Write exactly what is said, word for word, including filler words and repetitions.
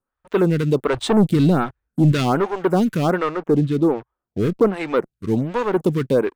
நடந்த பிரச்சனைக்கு எல்லாம் இந்த அணுகுண்டு தான் காரணம்னு தெரிஞ்சதும் ஓப்பன்ஹைமர் ரொம்ப வருத்தப்பட்டாரு.